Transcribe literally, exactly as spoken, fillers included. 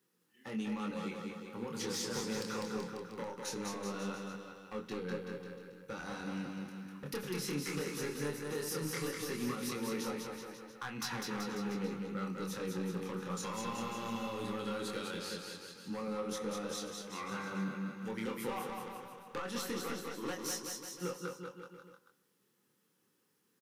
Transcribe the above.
any money, and what does it say? We had a cardboard box and I'll, uh, I'll do it. But um, I've definitely seen clips, there's, there's some clips that you might have seen where he's like antagonising women around the table with the podcast. Oh, he's one of those guys. One of those guys. Um, what have you got before? But I just think, like, let's, look, look, look, look, look.